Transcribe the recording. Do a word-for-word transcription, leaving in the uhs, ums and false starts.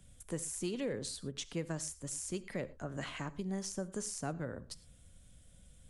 the cedars which give us the secret of the happiness of the suburbs.